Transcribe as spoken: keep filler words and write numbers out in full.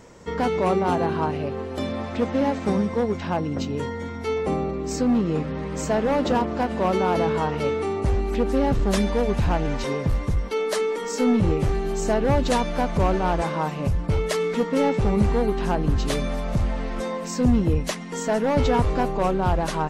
का कॉल आ रहा है, कृपया फोन को उठा लीजिए। सुनिए सरोज, आपका कॉल आ रहा है, कृपया फोन को उठा लीजिए। सुनिए सरोज, आपका कॉल आ रहा है, कृपया फोन को उठा लीजिए। सुनिए सरोज, आपका कॉल आ रहा